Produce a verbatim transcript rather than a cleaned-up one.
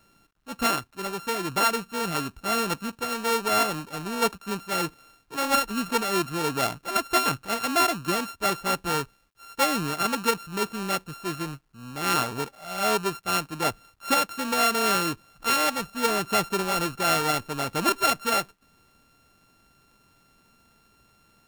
we'll tell you know, we'll say how your body's doing, how you're playing. If you're playing really well, and, and we look at you and say, you know what, he's going to age really well. And that's fine. I, I'm not against Bryce Harper staying here. I'm against making that decision now with all this time to go. Chuck's in that area. I have a feeling Chuck's going to want his guy around for a long time. What's up, Chuck?